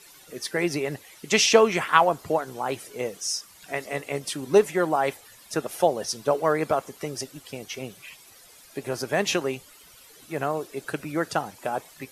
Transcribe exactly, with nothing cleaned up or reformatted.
It's crazy. And it just shows you how important life is. And, and, and to live your life to the fullest. And don't worry about the things that you can't change. Because eventually, you know, it could be your time. God